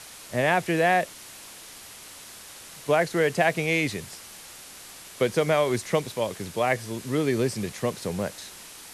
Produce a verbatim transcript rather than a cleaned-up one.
And after that, blacks were attacking Asians. But somehow it was Trump's fault because blacks really listened to Trump so much.